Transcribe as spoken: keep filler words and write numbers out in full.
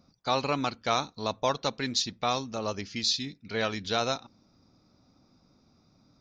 Cal remarcar la porta principal de l'edifici realitzada amb pedra.